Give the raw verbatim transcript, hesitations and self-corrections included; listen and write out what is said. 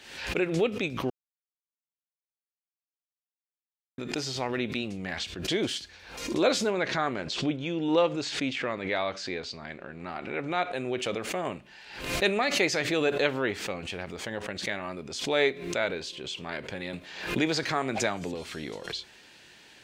But it would be great that this is already being mass-produced. Let us know in the comments, would you love this feature on the Galaxy S nine or not? And if not, in which other phone? In my case, I feel that every phone should have the fingerprint scanner on the display. That is just my opinion. Leave us a comment down below for yours.